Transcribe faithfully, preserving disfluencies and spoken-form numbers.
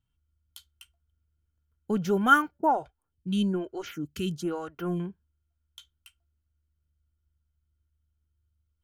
Òjò máa ń pọ̀ nínú oṣù keje ọdún.